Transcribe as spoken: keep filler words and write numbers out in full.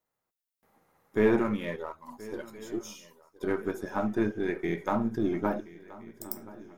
Pedro niega conocer a Jesús tres veces antes de que cante el gallo.